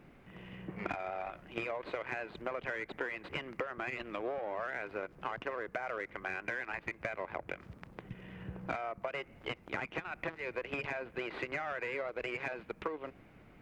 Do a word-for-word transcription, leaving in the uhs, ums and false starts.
Uh, he also has military experience in Burma in the war as an artillery battery commander, and I think that'll help him. Uh, but it, it, I cannot tell you that he has the seniority or that he has the proven